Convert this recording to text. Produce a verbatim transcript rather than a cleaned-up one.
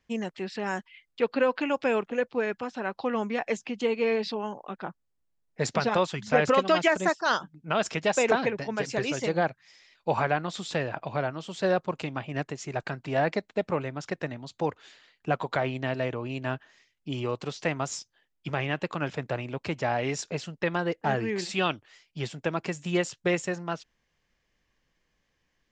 Imagínate, o sea, yo creo que lo peor que le puede pasar a Colombia es que llegue eso acá. O sea, Espantoso. Y de sabes que lo pronto más ya está pres... acá, No, es que ya pero está, que lo ya, ya empezó a comercialicen. llegar. Ojalá no suceda, ojalá no suceda porque imagínate si la cantidad de, que- de problemas que tenemos por la cocaína, la heroína y otros temas, imagínate con el fentanilo que ya es, es un tema de Terrible. adicción y es un tema que es diez veces más